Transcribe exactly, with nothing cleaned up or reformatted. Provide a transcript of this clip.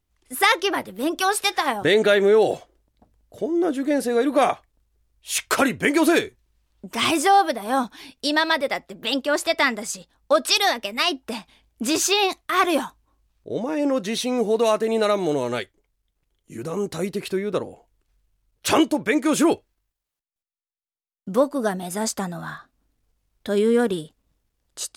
さっきまで勉強してたよ。弁解無用。こんな受験生がいるか。しっかり勉強せえ。大丈夫だよ。今までだって勉強してたんだし、落ちるわけないって自信あるよ。お前の自信ほど当てにならんものはない。油断大敵と言うだろう。ちゃんと勉強しろ。僕が目指したのは、というより父